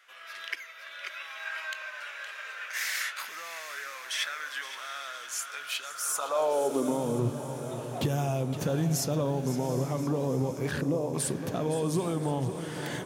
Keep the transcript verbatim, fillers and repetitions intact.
خدایا شب جمعه است، امشب سلام ما رو، گرمترین سلام ما رو همراه با اخلاص و تواضع ما